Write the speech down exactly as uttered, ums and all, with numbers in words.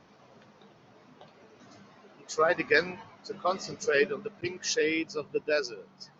He tried again to concentrate on the pink shades of the desert.